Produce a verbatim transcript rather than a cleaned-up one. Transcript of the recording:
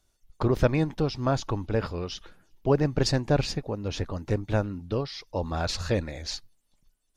Cruzamientos más complejos pueden presentarse cuando se contemplan dos o más genes.